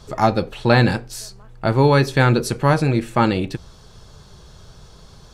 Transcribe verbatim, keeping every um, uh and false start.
other planets, I've always found it surprisingly funny to